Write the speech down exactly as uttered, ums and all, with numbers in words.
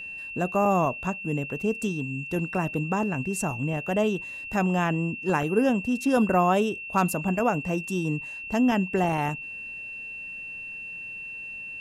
แล้วก็พักอยู่ในประเทศจีนจนกลายเป็นบ้านหลังที่สองเนี่ยก็ได้ทำงานหลายเรื่องที่เชื่อมร้อยความสัมพันธ์ระหว่างไทยจีนทั้งงานแปล